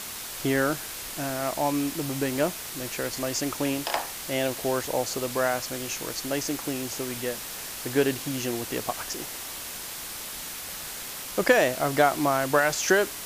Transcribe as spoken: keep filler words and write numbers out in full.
here uh, on the Bubinga, make sure it's nice and clean, and of course also the brass, making sure it's nice and clean so we get a good adhesion with the epoxy. Okay, I've got my brass strip